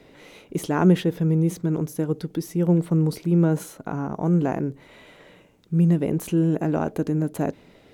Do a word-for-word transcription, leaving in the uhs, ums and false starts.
islamische Feminismen und Stereotypisierung von Muslimas äh, online. Mina Wenzel erläutert in der Zeit: